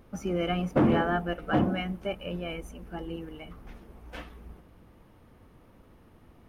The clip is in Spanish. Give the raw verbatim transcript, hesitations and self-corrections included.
Considera inspirada verbalmente, ella es infalible.